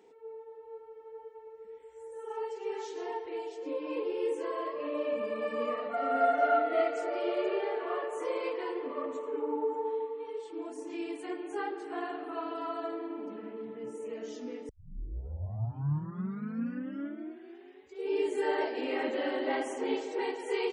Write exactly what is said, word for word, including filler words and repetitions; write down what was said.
Nicht mit sich